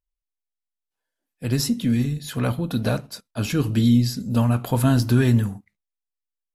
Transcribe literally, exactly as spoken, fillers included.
Elle est située sur la route d'Ath à Jurbise dans la province de Hainaut.